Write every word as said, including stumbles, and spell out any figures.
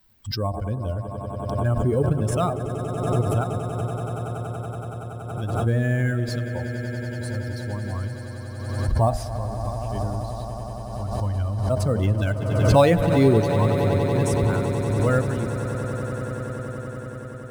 Drop it in there. Now if we open this up, what does that look? It's very simple. It just has this one line. Plus, shaders one point oh. That's already in there. So all you have to do is modify this path wherever you